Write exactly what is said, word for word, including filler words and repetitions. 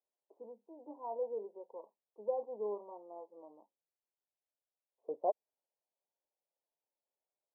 Pürüzsüz bir hale gelecek o. Güzelce yoğurman lazım ama. Şeker